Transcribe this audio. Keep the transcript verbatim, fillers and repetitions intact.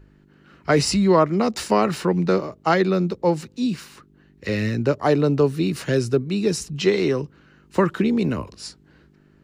I see you are not far from the island of If, and the island of If has the biggest jail for criminals.